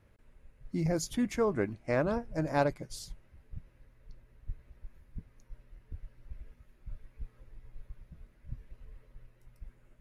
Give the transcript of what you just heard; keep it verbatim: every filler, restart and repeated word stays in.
He has two children, Hannah and Atticus.